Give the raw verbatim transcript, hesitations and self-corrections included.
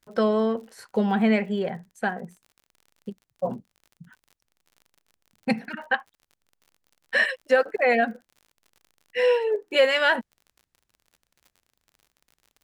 todo con más energía, ¿sabes? Y con- Yo creo. Tiene más.